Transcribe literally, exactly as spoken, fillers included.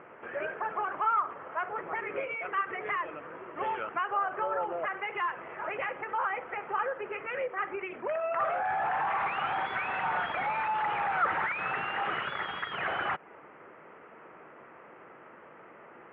دیکتاتورها و مستبدین این مملکت و واضح و روشن بگن بگن که ما استبداد رو دیگه نمیپذیریم.